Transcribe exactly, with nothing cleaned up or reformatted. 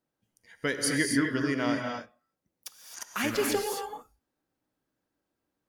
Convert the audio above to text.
But so you're, you're really not. I just don't.